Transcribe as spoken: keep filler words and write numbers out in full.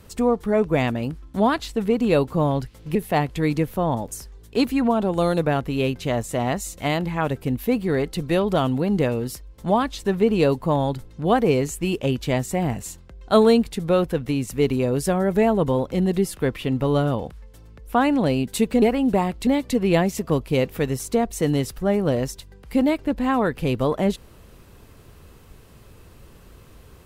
store programming, watch the video called Get Factory Defaults. If you want to learn about the H S S and how to configure it to build on Windows, watch the video called What is the H S S? A link to both of these videos are available in the description below. Finally, to getting back to connect to the Icicle kit for the steps in this playlist, connect the power cable as